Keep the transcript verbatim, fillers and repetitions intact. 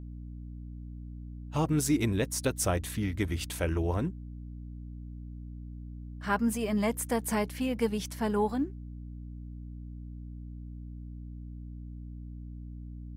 Haben Sie in letzter Zeit viel Gewicht verloren? Haben Sie in letzter Zeit viel Gewicht verloren?